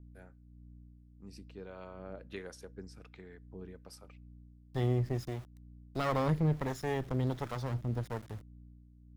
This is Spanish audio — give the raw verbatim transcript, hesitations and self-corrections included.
O sea, ni siquiera llegaste a pensar que podría pasar. Sí, sí, sí. La verdad es que me parece también otro caso bastante fuerte.